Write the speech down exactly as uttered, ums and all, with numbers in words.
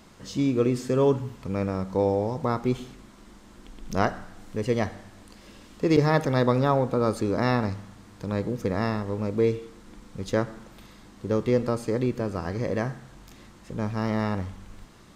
triglycerol, thằng này là có ba pi. Đấy, được chưa nhỉ? Thế thì hai thằng này bằng nhau, ta giả sử A này, thằng này cũng phải là A và ông này B, được chưa? Thì đầu tiên ta sẽ đi ta giải cái hệ đã, sẽ là hai A này